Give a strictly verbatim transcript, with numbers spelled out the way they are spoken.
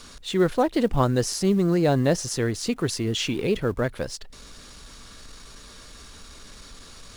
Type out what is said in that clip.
She reflected upon this seemingly unnecessary secrecy as she ate her breakfast.